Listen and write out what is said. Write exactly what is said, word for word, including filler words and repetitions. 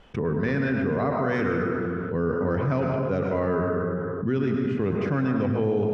or manage or operate or, or, or help that are really sort of turning the whole